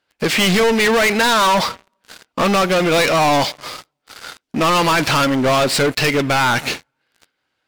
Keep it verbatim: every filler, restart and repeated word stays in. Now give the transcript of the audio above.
If he healed me right now, I'm not going to be like, oh, not on my timing, God, so take it back.